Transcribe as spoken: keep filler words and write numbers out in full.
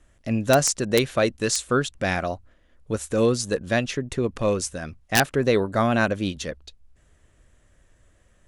And thus did they fight this first battle with those that ventured to oppose them, after they were gone out of Egypt.